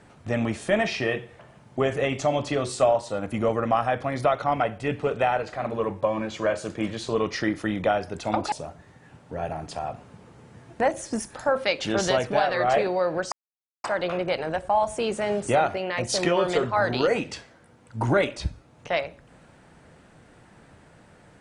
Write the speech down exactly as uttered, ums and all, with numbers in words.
Then we finish it with a tomatillo salsa. And if you go over to my high plains dot com, I did put that as kind of a little bonus recipe, just a little treat for you guys, the tomatillo okay. right on top. This is perfect just for this like weather, that, right? too, where we're starting to get into the fall season, yeah. something nice and, and warm and hearty. Great. Great. Okay.